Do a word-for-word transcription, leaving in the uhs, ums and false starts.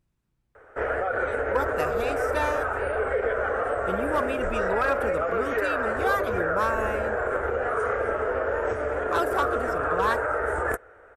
What the haystack? And you want me to be loyal to the blue team? Are you out of your mind? I was talking to some black